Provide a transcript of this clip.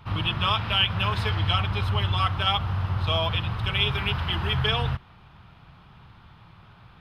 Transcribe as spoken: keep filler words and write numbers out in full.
We did not diagnose it. We got it this way locked up. So it's going to either need to be rebuilt